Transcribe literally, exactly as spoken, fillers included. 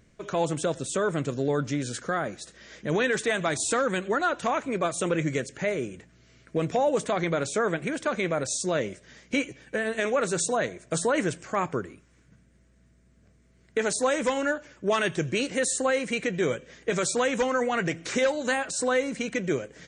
calls himself the servant of the Lord Jesus Christ. And we understand by servant, we're not talking about somebody who gets paid. When Paul was talking about a servant, he was talking about a slave. He, and, and what is a slave? A slave is property. If a slave owner wanted to beat his slave, he could do it. If a slave owner wanted to kill that slave, he could do it.